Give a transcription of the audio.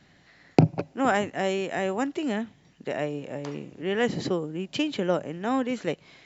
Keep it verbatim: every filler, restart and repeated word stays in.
no I I I one thing ah that I I realise also they change a lot and nowadays like